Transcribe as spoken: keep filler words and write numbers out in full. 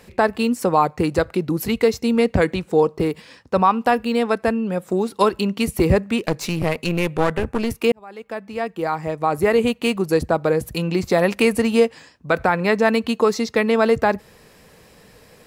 तारकीन सवार थे जबकि दूसरी कश्ती में चौंतीस थे। तमाम तारकीन वतन महफूज और इनकी सेहत भी अच्छी है। इन्हें बॉर्डर पुलिस के हवाले कर दिया गया है। वाज़िया रहे कि गुज़श्ता बरस इंग्लिश चैनल के ज़रिए बरतानिया जाने की कोशिश करने वाले तारकीन